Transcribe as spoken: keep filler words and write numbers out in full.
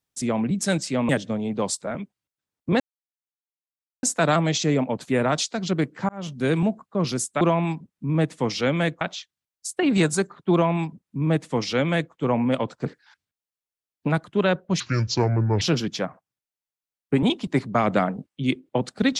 ją licencjonować, do niej dostęp, my staramy się ją otwierać tak, żeby każdy mógł korzystać, którą my tworzymy, z tej wiedzy, którą my tworzymy, którą my odkrywamy, na które poświęcamy nasze życia. Wyniki tych badań i odkrycia